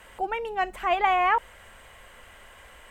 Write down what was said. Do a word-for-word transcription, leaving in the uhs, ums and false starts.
กูไม่มีเงินใช้แล้ว